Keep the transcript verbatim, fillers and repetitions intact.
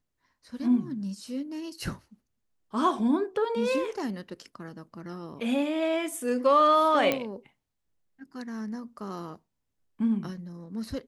それもうん。にじゅうねん以上、あ、本当に？にじゅう代の時からだから、えー、すごい。そう。だからなんか、うん。あの、もうそれ、